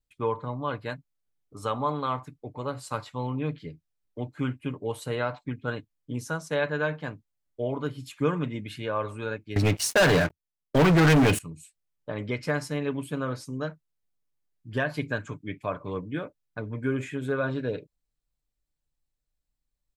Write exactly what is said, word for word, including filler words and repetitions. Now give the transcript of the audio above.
bir ortam varken zamanla artık o kadar saçmalanıyor ki o kültür, o seyahat kültürü hani insan seyahat ederken orada hiç görmediği bir şeyi arzulayarak gezmek ister ya onu göremiyorsunuz. Yani geçen seneyle bu sene arasında gerçekten çok büyük fark olabiliyor. Yani bu görüşünüzle bence de